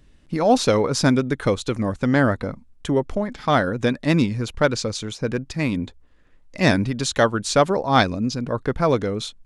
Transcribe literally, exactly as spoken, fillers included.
He also ascended the coast of North America to a point higher than any his predecessors had attained, and he discovered several islands and archipelagos